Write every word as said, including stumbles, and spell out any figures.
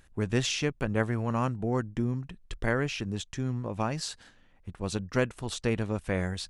Were this ship and everyone on board doomed to perish in this tomb of ice? It was a dreadful state of affairs,